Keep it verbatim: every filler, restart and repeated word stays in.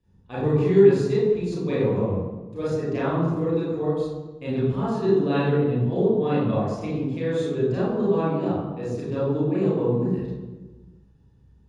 I procured a stiff piece of whalebone, thrust it down the throat of the corpse, and deposited the latter in an old wine box, taking care so to double the body up as to double the whalebone with it.